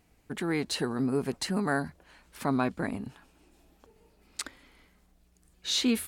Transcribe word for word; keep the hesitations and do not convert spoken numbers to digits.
surgery to remove a tumor from my brain. She